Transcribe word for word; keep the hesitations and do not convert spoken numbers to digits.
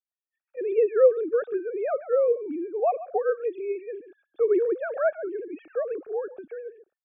And the intros and verses and the outros, and a lot of quarter initiations. So we always have records going to be strumming chords to